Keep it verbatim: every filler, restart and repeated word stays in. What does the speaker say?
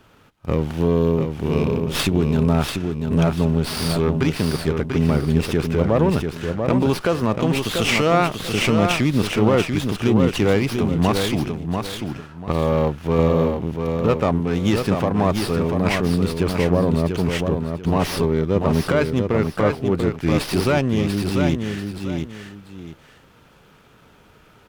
В, в, сегодня, на, сегодня на одном из на брифингов, я так понимаю, в Министерстве обороны, там было сказано о том, что США совершенно очевидно скрывают преступления террористов в Мосуле. В Мосуле. А, в, в, да, там есть информация у нашего Министерства обороны о том, что массовые, да, там и казни проходят, и истязания людей.